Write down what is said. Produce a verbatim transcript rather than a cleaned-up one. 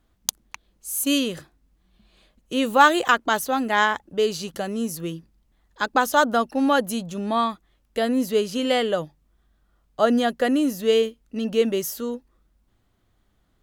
Sir, ivoire akpasua nga beji kanizue. Akpasua dan kumodi jumo kanizue jilelo. Onia kanizue ningem besu.